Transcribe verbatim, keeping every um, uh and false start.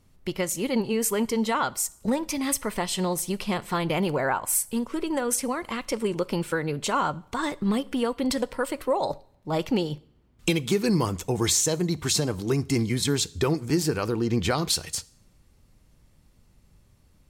Because you didn't use LinkedIn Jobs. LinkedIn has professionals you can't find anywhere else, including those who aren't actively looking for a new job, but might be open to the perfect role, like me. In a given month, over seventy percent of LinkedIn users don't visit other leading job sites.